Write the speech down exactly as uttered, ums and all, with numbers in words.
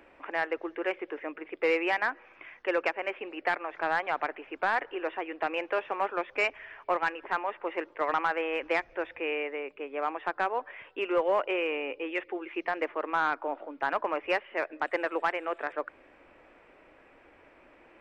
General de Cultura, Institución Príncipe de Viana, que lo que hacen es invitarnos cada año a participar, y los ayuntamientos somos los que organizamos pues el programa de, de actos que, de, que llevamos a cabo, y luego eh, ellos publicitan de forma conjunta, ¿no? Como decías, va a tener lugar en otras localidades.